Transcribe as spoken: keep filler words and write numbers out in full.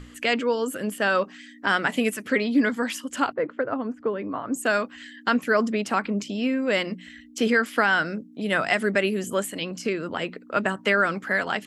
schedules. And so um, I think it's a pretty universal topic for the homeschooling mom. So I'm thrilled to be talking to you and to hear from, you know, everybody who's listening to like about their own prayer life